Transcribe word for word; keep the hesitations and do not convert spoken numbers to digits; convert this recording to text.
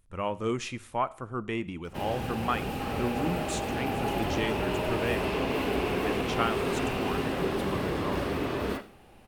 But although she fought for her baby with all her might, the rude strength of the jailers prevailed, and the child was torn from its mother's arm.